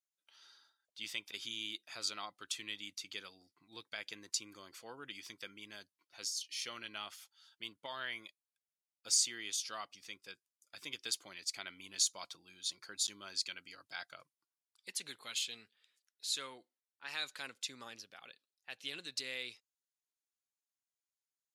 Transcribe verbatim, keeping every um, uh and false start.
Do you think that he has an opportunity to get a look back in the team going forward? Or do you think that Mina has shown enough? I mean, barring a serious drop, you think that, I think at this point it's kind of Mina's spot to lose and Kurt Zouma is going to be our backup. It's a good question. So I have kind of two minds about it. At the end of the day,